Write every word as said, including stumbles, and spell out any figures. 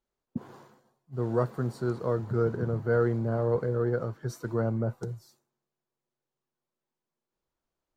The references are good in a very narrow area of histogram methods.